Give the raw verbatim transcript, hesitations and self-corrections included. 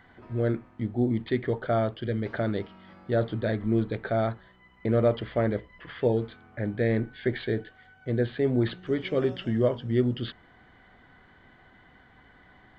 when you go, you take your car to the mechanic. You have to diagnose the car in order to find a fault and then fix it. In the same way, spiritually too, you have to be able to